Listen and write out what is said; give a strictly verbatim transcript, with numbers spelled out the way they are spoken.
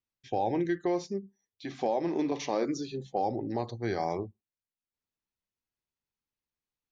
Formen gegossen, die Formen unterscheiden sich in Form und Material.